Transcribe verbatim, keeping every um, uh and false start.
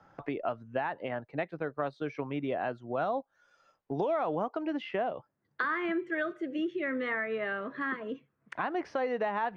copy of that and connect with her across social media as well. Laura, welcome to the show. I am thrilled to be here, Mario. Hi. I'm excited to have